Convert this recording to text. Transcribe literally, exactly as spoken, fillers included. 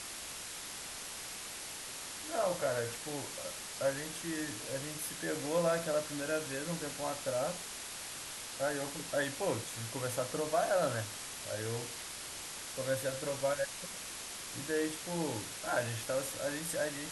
Não, cara, tipo, a, a gente, a gente se pegou lá aquela primeira vez, um tempo atrás. Aí eu, aí, pô, eu tive que começar a trovar ela, né? Aí eu comecei a trovar ela. E daí, tipo, ah, a gente tava, a gente, a gente